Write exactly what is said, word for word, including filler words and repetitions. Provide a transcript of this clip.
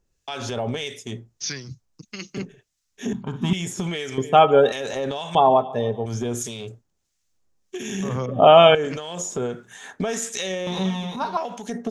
geralmente. Sim. Isso mesmo, sabe? É, é normal até, vamos dizer assim. Aham. Ai, nossa. Mas é legal, porque tipo